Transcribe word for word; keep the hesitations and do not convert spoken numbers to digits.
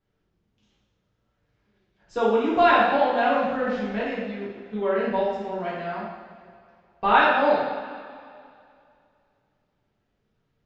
So when you buy a home, and I would encourage you, many of you who are in Baltimore right now, buy a home.